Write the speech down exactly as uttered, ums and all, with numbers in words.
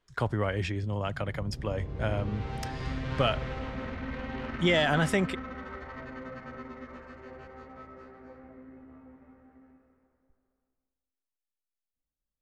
copyright issues and all that kind of come into play. Um, but yeah, and I think